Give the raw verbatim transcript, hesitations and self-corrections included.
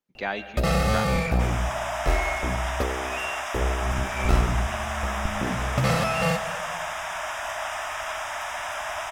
guide you through.